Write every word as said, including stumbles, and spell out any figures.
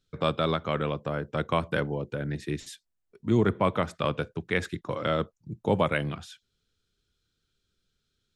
kertaa tällä kaudella tai, tai kahteen vuoteen, niin siis juuri pakasta otettu keskiko, äh, kova rengas.